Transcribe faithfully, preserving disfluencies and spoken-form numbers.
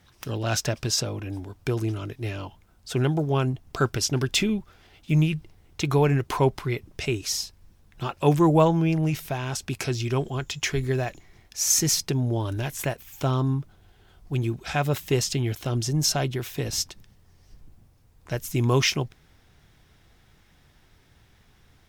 our last episode, and we're building on it now. So number one, purpose. Number two, you need to go at an appropriate pace, not overwhelmingly fast, because you don't want to trigger that system one. That's that thumb. When you have a fist and your thumb's inside your fist, that's the emotional.